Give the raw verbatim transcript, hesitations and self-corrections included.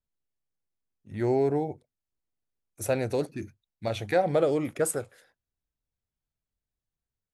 يورو. ثانية انت قلت. ما عشان كده عمال اقول كاس.